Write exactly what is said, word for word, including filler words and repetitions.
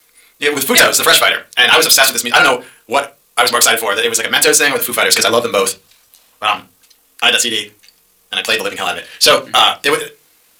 Yeah, with Foo Fighters, the Fresh Fighter, and I was obsessed with this music. I don't know what I was more excited for, that it was like a Mentos thing or the Foo Fighters, because I love them both. Um, I had that C D, and I played the living hell out of it. So uh, they would,